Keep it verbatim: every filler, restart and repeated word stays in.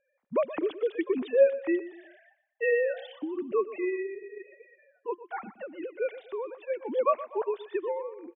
in questi concerti è assurdo che ottanta mila persone, cioè come va fossimo